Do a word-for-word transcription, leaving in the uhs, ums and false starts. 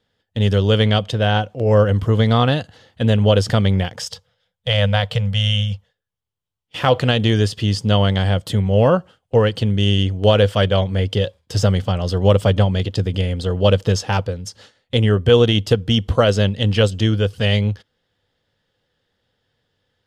and either living up to that or improving on it, and then what is coming next. And that can be, how can I do this piece knowing I have two more? Or it can be, what if I don't make it to semifinals? Or what if I don't make it to the games? Or what if this happens? And your ability to be present and just do the thing